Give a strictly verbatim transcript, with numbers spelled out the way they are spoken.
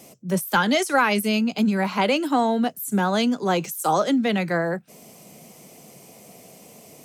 the sun is rising and you're heading home smelling like salt and vinegar.